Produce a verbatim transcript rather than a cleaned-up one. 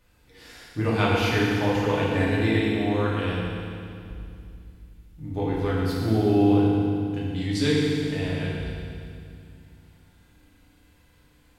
We don't have a shared cultural identity anymore, and what we've learned in school and, and music, and